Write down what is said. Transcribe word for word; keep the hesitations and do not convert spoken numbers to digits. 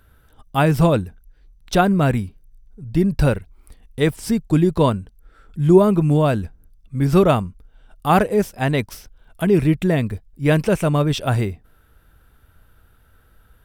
Aizawl, Chanmari, Dinthar, FC Kulikawn, Luangmual, Mizoram, RS annex आणि रिटलँग यांचा समावेश आहे.